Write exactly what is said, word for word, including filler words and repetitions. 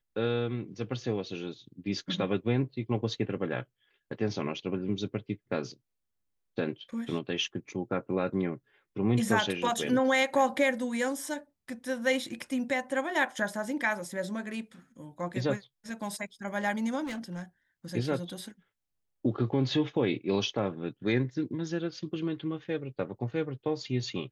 hum, desapareceu, ou seja, disse que estava doente e que não conseguia trabalhar. Atenção, nós trabalhamos a partir de casa, portanto, tu Pois. não tens que te deslocar para lado nenhum. Por muito que ele Exato, esteja podes, não doente, é qualquer doença que te deixe e que te impede de trabalhar, porque já estás em casa. Se tiveres uma gripe ou qualquer coisa, exato, consegues trabalhar minimamente, não é? Consegues fazer o exato. teu serviço. O que aconteceu foi, ele estava doente, mas era simplesmente uma febre, estava com febre, tosse e assim.